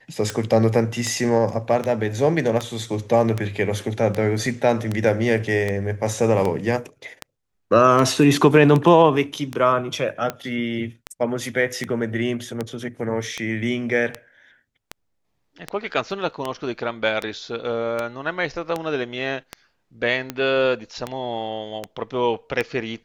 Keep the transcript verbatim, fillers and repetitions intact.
Sto ascoltando tantissimo, a parte vabbè, Zombie non la sto ascoltando perché l'ho ascoltata così tanto in vita mia che mi è passata la voglia. Ma sto riscoprendo un po' vecchi brani, cioè altri famosi pezzi come Dreams, non so se conosci, Linger. E qualche canzone la conosco dei Cranberries, eh, non è mai stata una delle mie band, diciamo, proprio preferite